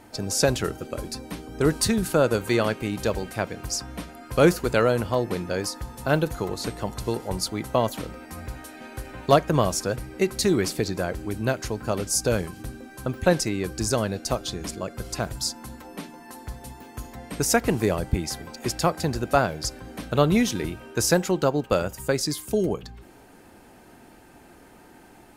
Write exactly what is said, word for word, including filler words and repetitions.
in the centre of the boat, there are two further V I P double cabins, both with their own hull windows and of course a comfortable ensuite bathroom. Like the Master, it too is fitted out with natural coloured stone and plenty of designer touches like the taps. The second V I P suite is tucked into the bows, and unusually the central double berth faces forward.